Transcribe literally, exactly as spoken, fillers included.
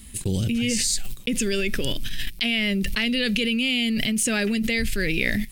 Cool. That place yeah, is so cool. It's really cool. And I ended up getting in, and so I went there for a year.